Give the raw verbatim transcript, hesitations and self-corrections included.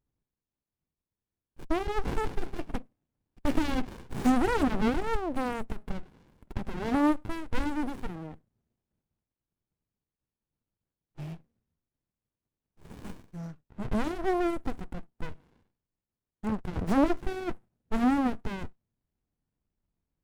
すごいメロンディーとか、あとメロンパン英語ですよね。え英語の歌とかって、なんか地元のものと